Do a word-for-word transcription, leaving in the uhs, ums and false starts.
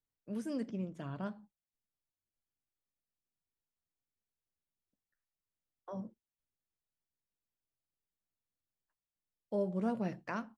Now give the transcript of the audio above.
무슨 느낌인지 알아? 어, 어, 뭐라고 할까?